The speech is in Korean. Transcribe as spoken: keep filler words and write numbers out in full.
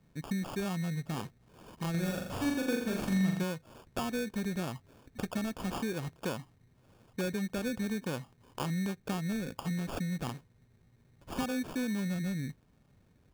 김스 아나운서가 아예 사업을 결심하고 딸을 데리러 북한에 다시 왔죠. 외동딸을 데리고 압록강을 건넜습니다. 서른씨 노년은